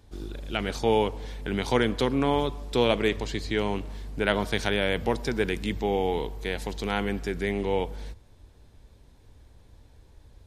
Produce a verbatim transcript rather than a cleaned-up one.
la mejor, el mejor entorno, toda la predisposición de la Concejalía de Deportes, del equipo que afortunadamente tengo